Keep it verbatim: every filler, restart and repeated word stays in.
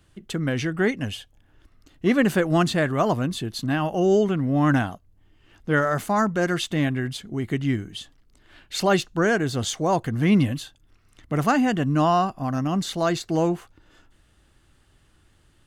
to measure greatness. Even if it once had relevance, it's now old and worn out. There are far better standards we could use. Sliced bread is a swell convenience, but if I had to gnaw on an unsliced loaf,